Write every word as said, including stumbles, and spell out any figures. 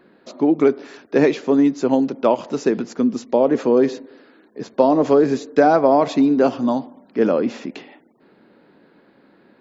Googelt, der ist von neunzehnhundertachtundsiebzig und ein paar von uns, ein paar von uns ist der wahrscheinlich noch geläufig.